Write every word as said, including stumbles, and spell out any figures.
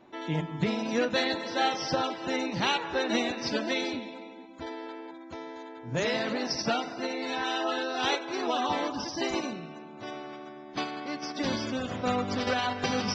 In the event of something happening to me, there is something I would like you all to see. It's just a photograph of